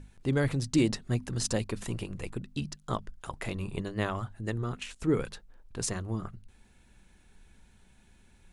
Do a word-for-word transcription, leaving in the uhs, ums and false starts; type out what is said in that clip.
The Americans did make the mistake of thinking they could eat up El Caney in an hour and then march through it to San Juan.